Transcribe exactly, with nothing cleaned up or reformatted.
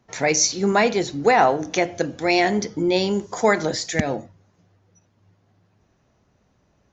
price, you might as well get the brand name cordless drill.